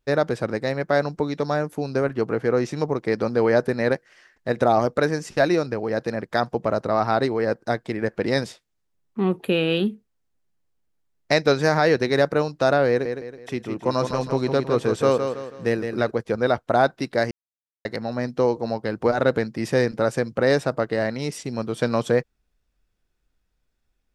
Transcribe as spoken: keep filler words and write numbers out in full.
a pesar de que a mí me pagan un poquito más en Fundeber, yo prefiero Ísimo porque es donde voy a tener el trabajo es presencial y donde voy a tener campo para trabajar y voy a adquirir experiencia. Ok. Entonces, ajá, yo te quería preguntar a ver si tú conoces un poquito el proceso de la cuestión de las prácticas y a qué momento como que él puede arrepentirse de entrar a esa empresa para que haga Ísimo. Entonces, no sé.